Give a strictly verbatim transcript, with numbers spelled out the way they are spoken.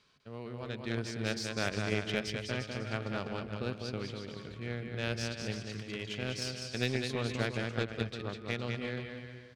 And what we want to do is nest that V H S effect we have on that one clip. So we just go here, nest, name it V H S, and then you just want to drag that clip into our panel here.